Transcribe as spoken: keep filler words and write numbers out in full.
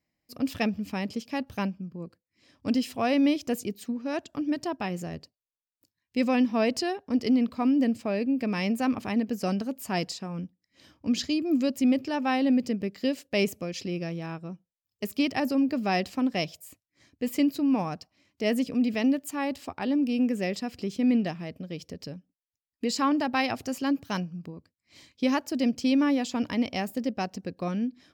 und Fremdenfeindlichkeit Brandenburg. Und ich freue mich, dass ihr zuhört und mit dabei seid. Wir wollen heute und in den kommenden Folgen gemeinsam auf eine besondere Zeit schauen. Umschrieben wird sie mittlerweile mit dem Begriff Baseballschlägerjahre. Es geht also um Gewalt von rechts, bis hin zu Mord, der sich um die Wendezeit vor allem gegen gesellschaftliche Minderheiten richtete. Wir schauen dabei auf das Land Brandenburg. Hier hat zu dem Thema ja schon eine erste Debatte begonnen